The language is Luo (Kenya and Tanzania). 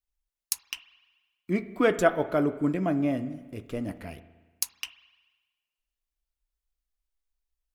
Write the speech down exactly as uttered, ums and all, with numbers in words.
Equator okalo kuonde mang'eny e Kenya kae.